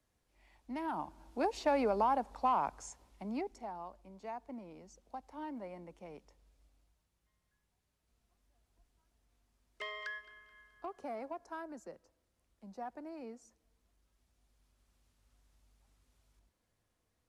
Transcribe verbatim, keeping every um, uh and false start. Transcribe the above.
Now, we'll show you a lot of clocks, and you tell in Japanese what time they indicate. Okay, what time is it? In Japanese.